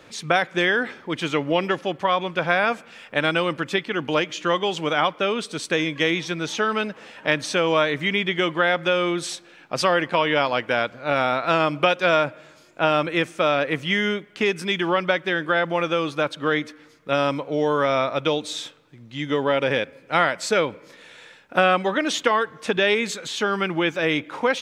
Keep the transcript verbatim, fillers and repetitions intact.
back there, which is a wonderful problem to have. And I know in particular Blake struggles without those to stay engaged in the sermon. And so uh, if you need to go grab those, I'm sorry to call you out like that. Uh, um, but uh, um, if, uh, if you kids need to run back there and grab one of those, that's great. Um, or uh, adults, you go right ahead. All right, so um, we're going to start today's sermon with a question.